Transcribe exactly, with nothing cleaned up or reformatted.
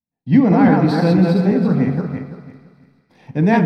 You and I are descendants of Abraham. And that